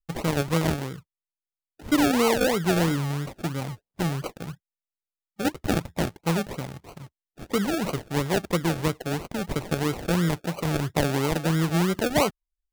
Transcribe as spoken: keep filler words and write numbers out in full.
aquela velha primeira heroína que dá sinistra. Muito importante получается. Студенты связать под из-за космоса совершенно фундаментальные организмы не